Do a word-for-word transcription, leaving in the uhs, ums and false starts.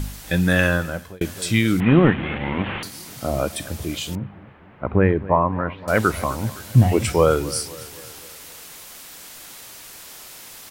And then I played two newer games uh, to completion. I played Bomb Rush Cyberpunk, nice. which was